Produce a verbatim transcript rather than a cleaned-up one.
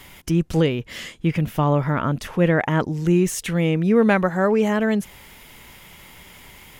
deeply. You can follow her on Twitter at Lee Stream. You remember her? We had her in